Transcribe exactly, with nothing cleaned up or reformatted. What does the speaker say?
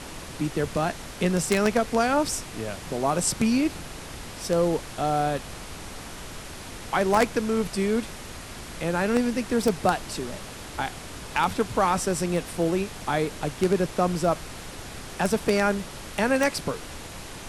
beat their butt in the Stanley Cup playoffs. Yeah. With a lot of speed. So, uh, I like the move, dude. And I don't even think there's a but to it. I, after processing it fully, I, I give it a thumbs up as a fan and an expert.